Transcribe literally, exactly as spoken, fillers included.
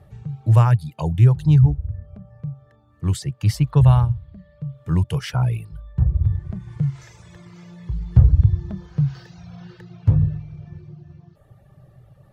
Uvádí audioknihu Lucy Kysiková, Plutošain.